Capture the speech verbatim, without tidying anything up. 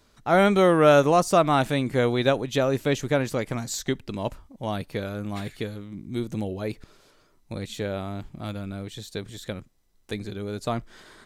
I remember uh, the last time I think uh, we dealt with jellyfish, we kind of just like kind of scooped them up, like uh, and like uh, moved them away, which uh, I don't know, it was just it was just kind of things to do at the time.